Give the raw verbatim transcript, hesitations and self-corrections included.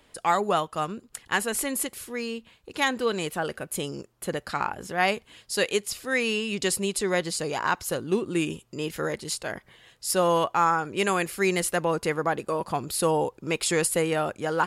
are welcome. And so since it's free, you can donate a little thing to the cause, right? So it's free. You just need to register. You absolutely need to register. So, um, you know, in freeness about everybody go come. So make sure you say you, you lock